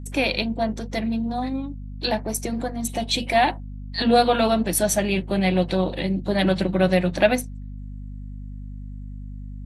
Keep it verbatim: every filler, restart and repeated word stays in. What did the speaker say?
Que en cuanto terminó la cuestión con esta chica, luego, luego empezó a salir con el otro, en- con el otro brother otra vez.